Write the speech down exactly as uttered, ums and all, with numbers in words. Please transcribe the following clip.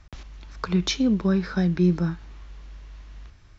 включи бой хабиба